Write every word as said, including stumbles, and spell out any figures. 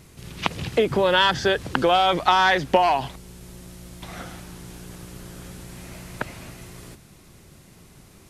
Equal and opposite, glove, eyes, ball.